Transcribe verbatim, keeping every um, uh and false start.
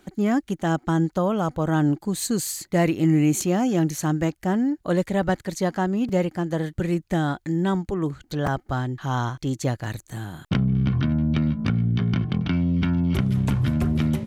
Kita pantau laporan khusus dari Indonesia yang disampaikan oleh kerabat kerja kami dari kantor berita enam puluh delapan H di Jakarta.